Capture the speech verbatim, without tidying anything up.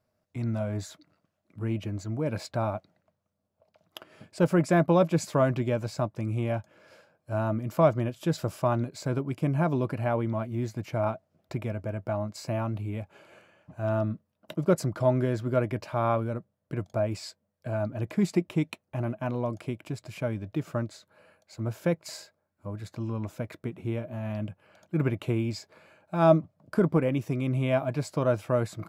in those regions and where to start. So for example, I've just thrown together something here um, in five minutes just for fun, so that we can have a look at how we might use the chart to get a better balanced sound here. Um, we've got some congas, we've got a guitar, we've got a bit of bass, um, an acoustic kick and an analog kick, just to show you the difference. Some effects, or just a little effects bit here, and a little bit of keys. Um, could have put anything in here. I just thought I'd throw some